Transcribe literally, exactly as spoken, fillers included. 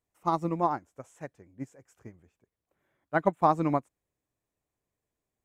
Phase Nummer eins, das Setting, die ist extrem wichtig. Dann kommt Phase Nummer zwei.